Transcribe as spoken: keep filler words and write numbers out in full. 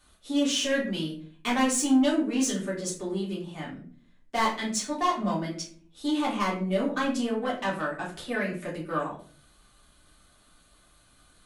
He assured me, and I see no reason for disbelieving him, that until that moment he had had no idea whatever of caring for the girl.